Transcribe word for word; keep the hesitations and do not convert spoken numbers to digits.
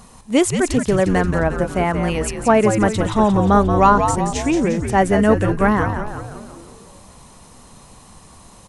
This particular member of the family is quite as much at home among rocks and tree roots as in open ground.